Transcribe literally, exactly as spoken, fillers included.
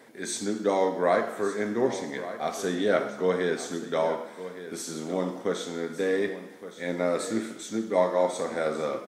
Is Snoop Dogg right for endorsing it? I say, yeah, go ahead, Snoop Dogg. This is one question a day. And uh, Snoop, Snoop Dogg also has a